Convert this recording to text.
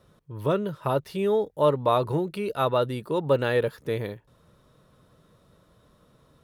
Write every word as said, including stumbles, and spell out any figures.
One हाथियों और बाघों की आबादी को बनाए रखते हैं।